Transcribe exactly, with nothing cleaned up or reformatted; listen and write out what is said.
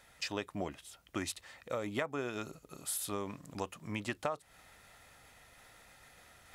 человек молится. То есть я бы с вот медитацией